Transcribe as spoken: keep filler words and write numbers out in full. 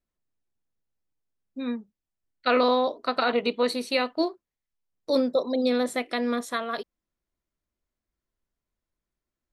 Hmm. Kalau Kakak ada di posisi aku, untuk menyelesaikan masalah